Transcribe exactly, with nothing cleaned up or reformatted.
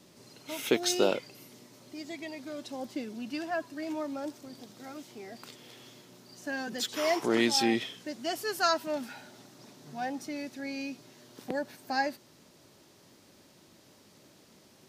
fix that. These are going to grow tall too. We do have three more months worth of growth here. So the chances crazy. Are, but this is off of one, two, three, four, five.